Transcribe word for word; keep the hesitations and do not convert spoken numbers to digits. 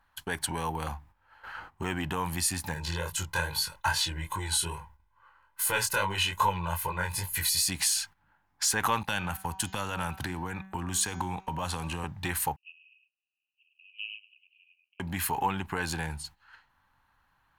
respect well well. Where we don visit Nigeria two times as she be queen. So first time when she come now for nineteen fifty-six. Second time now for two thousand three when Olusegun Obasanjo dey for be for only president.